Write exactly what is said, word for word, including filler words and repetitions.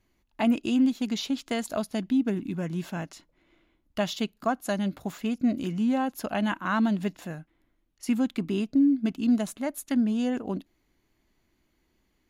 Eine ähnliche Geschichte ist aus der Bibel überliefert. Da schickt Gott seinen Propheten Elia zu einer armen Witwe. Sie wird gebeten, mit ihm das letzte Mehl und